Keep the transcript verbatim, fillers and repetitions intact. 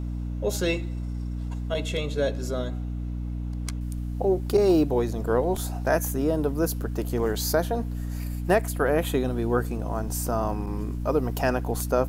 We'll see. Might change that design. Okay, boys and girls, that's the end of this particular session. Next, we're actually going to be working on some other mechanical stuff.